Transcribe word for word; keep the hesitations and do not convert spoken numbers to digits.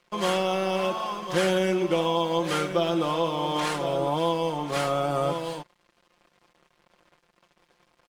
آمد هنگام بلا آمد